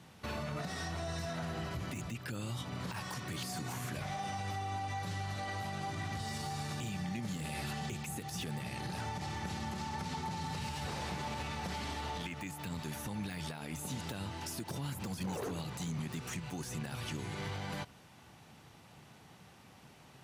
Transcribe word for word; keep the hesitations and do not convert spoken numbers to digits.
Des décors à couper le souffle. Et une lumière exceptionnelle. Les destins de Fang Laila et Sita se croisent dans une histoire digne des plus beaux scénarios.